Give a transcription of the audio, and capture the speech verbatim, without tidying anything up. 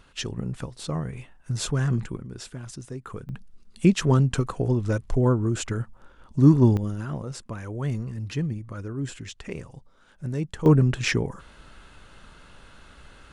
Children felt sorry and swam to him as fast as they could. Each one took hold of that poor rooster, Lulu and Alice by a wing and Jimmy by the rooster's tail, and they towed him to shore.